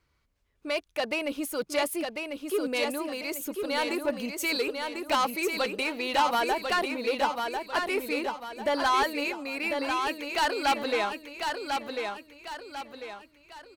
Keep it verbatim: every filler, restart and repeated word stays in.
ਮੈਂ ਕਦੇ ਨਹੀਂ ਸੋਚਿਆ ਸੀ ਕੀ ਮੈਨੂੰ ਮੇਰੇ ਸੁਪਨਿਆਂ ਦੇ ਬਗੀਚੇ ਲਈ ਕਾਫ਼ੀ ਵੱਡੇ ਵਿਹੜਾ ਵਾਲਾ ਘਰ ਮਿਲੇਗਾ ਅਤੇ ਫਿਰ ਦਲਾਲ ਨੇ ਮੇਰੇ ਲਈ ਇੱਕ ਘਰ ਲੱਭ ਲਿਆ।